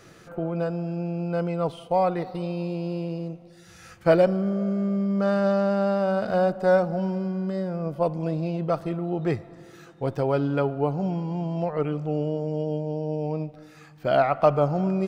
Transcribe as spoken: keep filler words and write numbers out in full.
لنكونن من الصالحين فلما آتاهم من فضله بخلوا به وتولوا وهم معرضون فأعقبهم